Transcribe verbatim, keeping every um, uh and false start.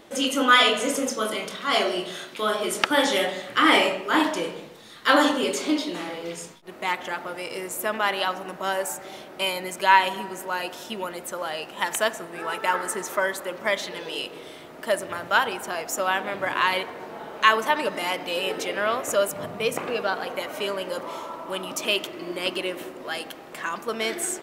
See, till my existence was entirely for his pleasure, I liked it. I like the attention, that is. The backdrop of it is somebody, I was on the bus, and this guy, he was like, he wanted to like have sex with me. Like, that was his first impression of me because of my body type. So I remember I, I was having a bad day in general. So it's basically about like that feeling of when you take negative like compliments